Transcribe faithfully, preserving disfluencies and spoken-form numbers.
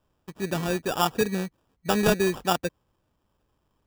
پچھلی دہائی کے آخر میں بنگلہ دیش واپس